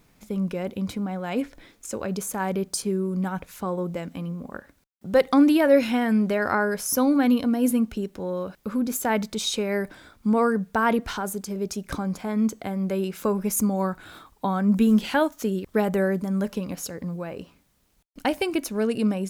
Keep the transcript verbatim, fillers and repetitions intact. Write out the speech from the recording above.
thing good into my life, so I decided to not follow them anymore. But on the other hand, there are so many amazing people who decided to share more body positivity content, and they focus more on being healthy rather than looking a certain way. I think it's really amazing